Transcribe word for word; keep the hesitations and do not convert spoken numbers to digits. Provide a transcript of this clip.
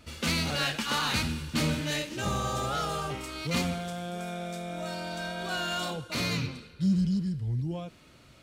that I could make no well, well, what?